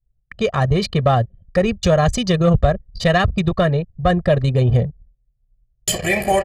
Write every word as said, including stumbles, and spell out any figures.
के आदेश के बाद करीब चौरासी जगहों पर शराब की दुकानें बंद कर दी गई हैं। Supreme Court